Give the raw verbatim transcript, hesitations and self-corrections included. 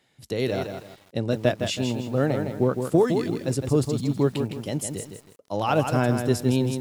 data and let that machine learning work for you as opposed to you working against it. A lot of times this means